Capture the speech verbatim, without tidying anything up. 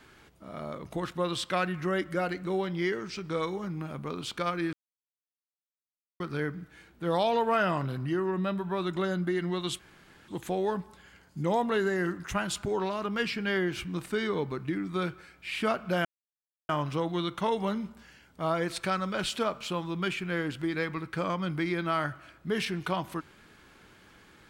Uh, of course, Brother Scotty Drake got it going years ago, and uh, Brother Scotty is, but they're, they're all around. And you remember Brother Glenn being with us before. Normally they transport a lot of missionaries from the field, but due to the shutdowns over the COVID, uh, it's kind of messed up some of the missionaries being able to come and be in our mission conference.